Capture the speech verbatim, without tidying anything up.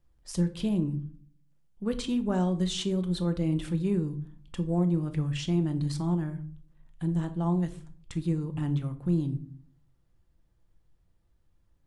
Sir King, wit ye well this shield was ordained for you, to warn you of your shame and dishonour, and that longeth to you and your queen.